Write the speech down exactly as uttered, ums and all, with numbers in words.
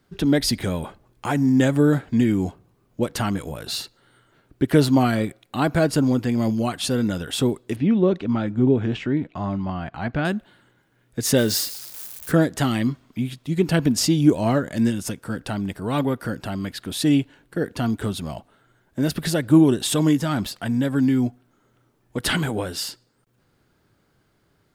to Mexico, I never knew what time it was because my iPad said one thing and my watch said another. So if you look at my Google history on my iPad, it says current time. You, you can type in C U R and then it's like current time Nicaragua, current time Mexico City, current time Cozumel. And that's because I Googled it so many times. I never knew what time it was.